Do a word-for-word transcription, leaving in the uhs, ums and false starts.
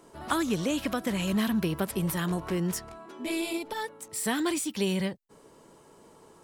Al je lege batterijen naar een B E P A D-inzamelpunt. B E P A D. Samen recycleren.